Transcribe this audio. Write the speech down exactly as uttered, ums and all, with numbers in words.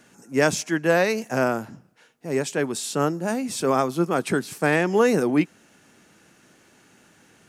Yesterday, uh, yeah, yesterday was Sunday, so I was with my church family. The week